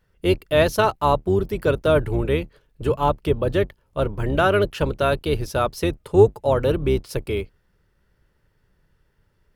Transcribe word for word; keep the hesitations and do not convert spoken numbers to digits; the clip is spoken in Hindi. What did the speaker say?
एक ऐसा आपूर्तिकर्ता ढूंढें जो आपके बजट और भंडारण क्षमता के हिसाब से थोक ऑर्डर बेच सके।